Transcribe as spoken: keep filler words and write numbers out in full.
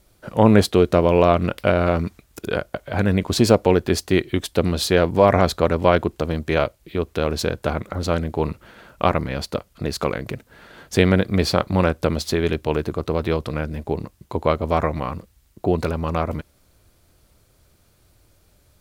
onnistui tavallaan, ää, hänen niin kuin sisäpoliittisesti yksi tämmöisiä varhaiskauden vaikuttavimpia juttuja oli se, että hän, hän sai niin kuin armeijasta niskalenkin. Siinä, missä monet tämmöiset siviilipoliitikot ovat joutuneet niin kuin koko aika varomaan, kuuntelemaan armeijaa.